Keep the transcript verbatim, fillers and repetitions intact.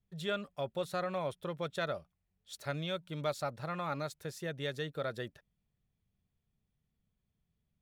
କର୍ଟିଜିଅନ୍ ଅପସାରଣ ଅସ୍ତ୍ରୋପଚାର ସ୍ଥାନୀୟ କିମ୍ବା ସାଧାରଣ ଆନାସ୍ଥେସିଆ ଦିଆଯାଇ କରାଯାଇଥାଏ ।